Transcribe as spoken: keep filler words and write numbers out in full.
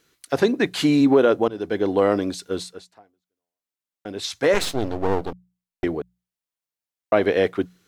I think the key with it, one of the bigger learnings as, as time, and especially in the world of private equity,